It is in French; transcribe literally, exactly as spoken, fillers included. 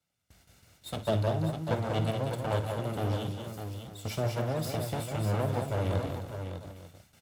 Cependant, comme le démontre la chronologie, ce changement s'est fait sur une longue période.